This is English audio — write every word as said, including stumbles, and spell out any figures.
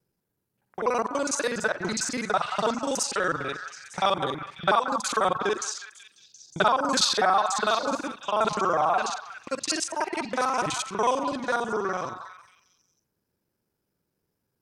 What I want to say is that we see the humble servant coming, not with trumpets, not with shouts, not with an entourage, but just like a guy strolling down the road.